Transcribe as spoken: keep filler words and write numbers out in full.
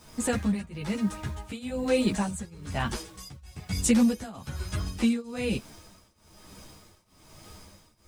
에서 보내드리는 브이오에이 방송입니다. 지금부터 브이오에이